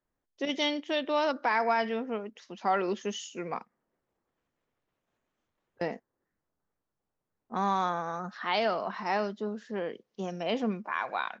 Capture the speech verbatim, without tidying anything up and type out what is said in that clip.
最近最多的八卦就是吐槽刘诗诗嘛。对，嗯，还有还有就是也没什么八卦了，